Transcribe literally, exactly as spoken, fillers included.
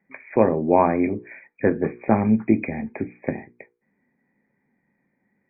for a while as the sun began to set.